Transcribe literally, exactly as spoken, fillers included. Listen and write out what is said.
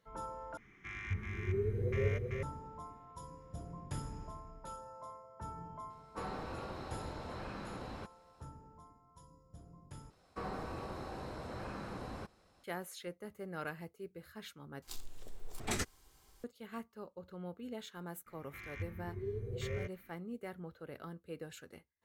که از شدت ناراحتی به خشم آمد بود که حتی اتومبیلش هم از کار افتاده و اشکال فنی در موتور آن پیدا شده.